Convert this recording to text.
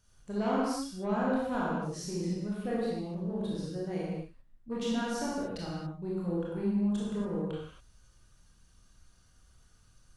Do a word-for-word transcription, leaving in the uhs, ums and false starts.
The last wild fowl of the season were floating on the waters of the lake, which in our Suffolk tongue we called Greenwater Broad.